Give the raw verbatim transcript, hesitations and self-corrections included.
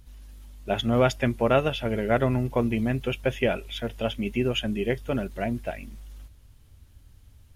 Las nuevas temporadas agregaron un condimento especial: ser transmitidos en directo en el prime time.